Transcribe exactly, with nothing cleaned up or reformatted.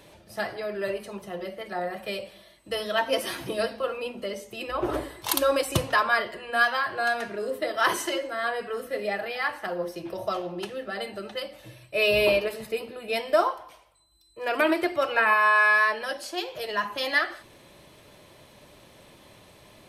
O sea, yo lo he dicho muchas veces, la verdad es que doy gracias a Dios por mi intestino, no me sienta mal nada, nada me produce gases, nada me produce diarrea, salvo si cojo algún virus, ¿vale? Entonces eh, los estoy incluyendo normalmente por la noche en la cena.